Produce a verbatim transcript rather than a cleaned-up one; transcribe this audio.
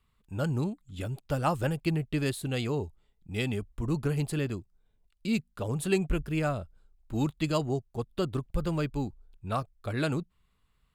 నన్ను ఎంతలా వెనక్కి నెట్టివేస్తున్నాయో నేనెప్పుడూ గ్రహించలేదు! ఈ కౌన్సెలింగ్ ప్రక్రియ పూర్తిగా ఓ కొత్త దృక్పథం వైపు నా కళ్ళను